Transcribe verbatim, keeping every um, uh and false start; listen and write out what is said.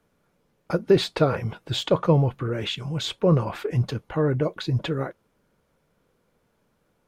At this time, the Stockholm operation was spun off into Paradox Interactive.